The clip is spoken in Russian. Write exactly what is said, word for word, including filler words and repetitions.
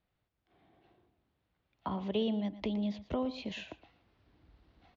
А время ты не спросишь?